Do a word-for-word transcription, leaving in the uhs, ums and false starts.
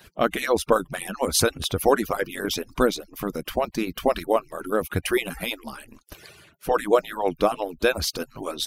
A Galesburg man was sentenced to forty-five years in prison for the twenty twenty-one murder of Katrina Hainline. forty-one-year-old Donald Denniston was